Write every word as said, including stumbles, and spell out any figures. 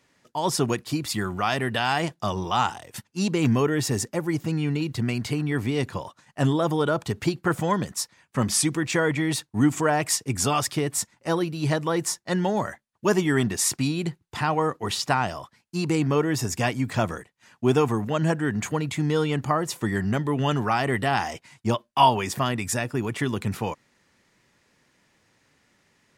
Also what keeps your ride or die alive. eBay Motors has everything you need to maintain your vehicle and level it up to peak performance. From superchargers, roof racks, exhaust kits, L E D headlights, and more. Whether you're into speed, power, or style, eBay Motors has got you covered. With over one hundred twenty-two million parts for your number one ride or die, you'll always find exactly what you're looking for.